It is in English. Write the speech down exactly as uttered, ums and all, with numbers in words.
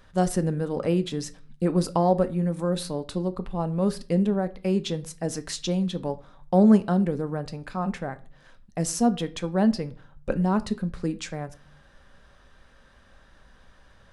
Thus, in the Middle Ages, it was all but universal to look upon most indirect agents as exchangeable only under the renting contract, as subject to renting but not to complete transfer.